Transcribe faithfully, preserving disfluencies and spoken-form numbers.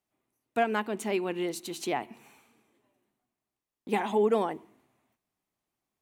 But I'm not going to tell you what it is just yet. You got to hold on.